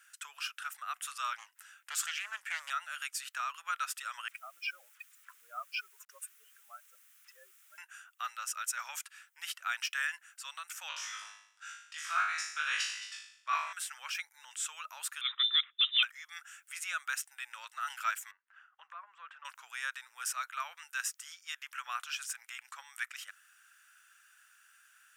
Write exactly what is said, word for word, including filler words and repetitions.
historische Treffen abzusagen. Das Regime in Pyongyang erregt sich darüber, dass die amerikanische und die südkoreanische Luftwaffe ihre gemeinsamen Militärübungen, anders als erhofft, nicht einstellen, sondern fortführen. Die Frage ist berechtigt. Warum müssen Washington und Seoul ausgerechnet üben, wie sie am besten den Norden angreifen? Und warum sollte Nordkorea den U S A glauben, dass die ihr diplomatisches Entgegenkommen wirklich